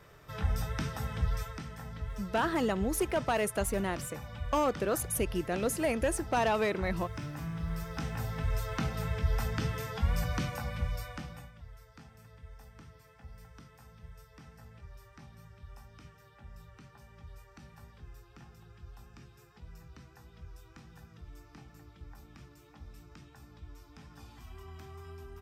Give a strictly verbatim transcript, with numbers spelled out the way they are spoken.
Bajan la música para estacionarse. Otros se quitan los lentes para ver mejor.